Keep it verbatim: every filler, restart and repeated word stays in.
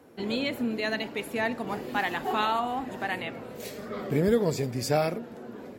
El M I D es un día tan especial como es para la FAO y para N E P. Primero, concientizar